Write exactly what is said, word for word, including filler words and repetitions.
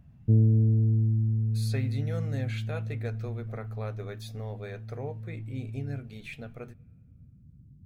Соединенные Штаты готовы прокладывать новые тропы и энергично продвигаться.